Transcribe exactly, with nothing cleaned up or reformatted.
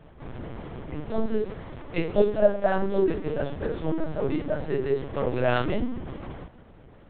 Entonces, estoy tratando de que las personas ahorita se desprogramen